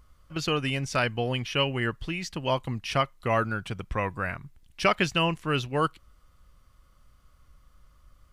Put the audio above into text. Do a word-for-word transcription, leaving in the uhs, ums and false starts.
Episode of the Inside Bowling Show, we are pleased to welcome Chuck Gardner to the program. Chuck is known for his work